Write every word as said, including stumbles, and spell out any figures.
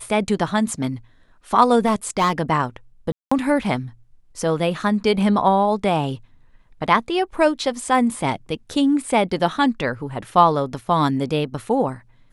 said to the huntsman, "Follow that stag about, but don't hurt him." So they hunted him all day. But at the approach of sunset, the king said to the hunter who had followed the fawn the day before,